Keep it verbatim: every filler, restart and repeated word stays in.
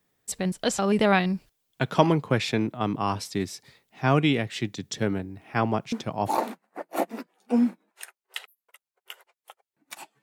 participants are solely their own. A common question I'm asked is, how do you actually determine how much to offer?